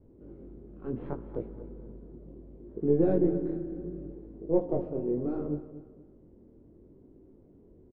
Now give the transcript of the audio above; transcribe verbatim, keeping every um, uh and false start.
عن حقه. لذلك وقف الإمام